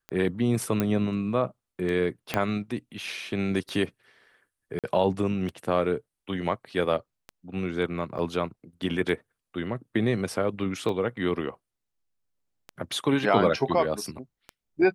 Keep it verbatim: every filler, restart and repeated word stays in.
e, bir insanın yanında e, kendi işindeki e, aldığın miktarı duymak ya da bunun üzerinden alacağın geliri duymak beni mesela duygusal olarak yoruyor. Yani psikolojik Yani olarak çok yoruyor aslında. haklısın.